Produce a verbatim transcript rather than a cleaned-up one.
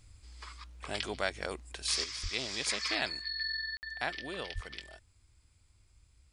Can I go back out to save the game? Yes, I can. At will, pretty much.